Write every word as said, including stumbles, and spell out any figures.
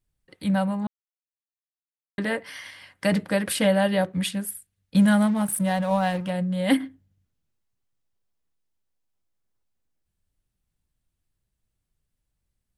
İnanılmaz böyle garip garip şeyler yapmışız. İnanamazsın yani o ergenliğe.